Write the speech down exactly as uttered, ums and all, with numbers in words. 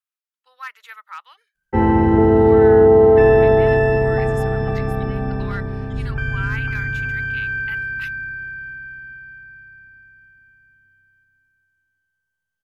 Well, why? Did you have a problem?